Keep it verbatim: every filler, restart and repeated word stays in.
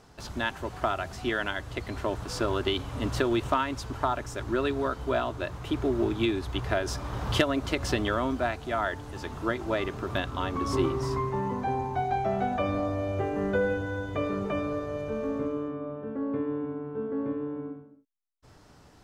Natural products here in our tick control facility until we find some products that really work well that people will use, because killing ticks in your own backyard is a great way to prevent Lyme disease.